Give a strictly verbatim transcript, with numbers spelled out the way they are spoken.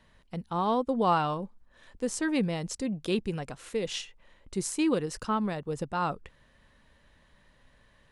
And all the while, the surveyman stood gaping like a fish to see what his comrade was about.